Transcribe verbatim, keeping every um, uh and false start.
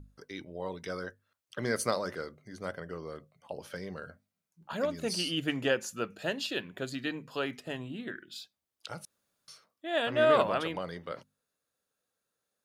eight W A R together. I mean, it's not like a he's not going to go to the Hall of Fame or. I don't Indians. think he even gets the pension because he didn't play ten years. That's yeah, I mean, no, he made a bunch I mean, of money, but